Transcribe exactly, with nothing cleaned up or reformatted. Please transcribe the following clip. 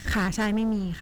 ค่ะใช่ไม่มี